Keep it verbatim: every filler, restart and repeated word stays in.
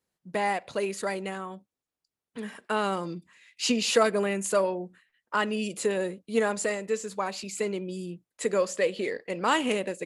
bad place right now. Um, she's struggling, so I need to, you know what I'm saying? This is why she's sending me to go stay here. In my head as a